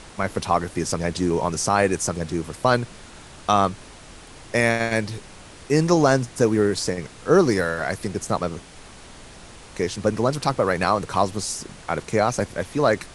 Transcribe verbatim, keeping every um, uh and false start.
my photography is something I do on the side. It's something I do for fun. Um, and in the lens that we were saying earlier, I think it's not my vocation, but in the lens we're talking about right now, in the cosmos out of chaos, I, I feel like